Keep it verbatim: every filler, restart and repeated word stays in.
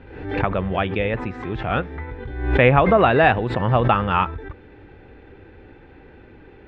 靠近胃嘅一節小腸，肥厚得嚟咧，好爽口彈牙。